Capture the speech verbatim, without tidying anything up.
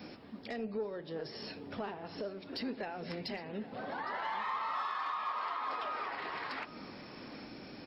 and gorgeous class of two thousand ten.